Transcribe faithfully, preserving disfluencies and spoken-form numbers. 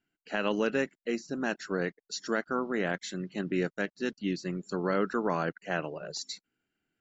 Catalytic asymmetric Strecker reaction can be effected using Thoreau-derived catalyst.